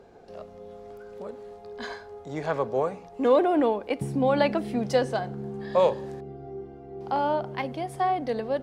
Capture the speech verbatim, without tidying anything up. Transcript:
What? You have a boy? No, no, no. It's more like a future son. Oh. Uh, I guess I delivered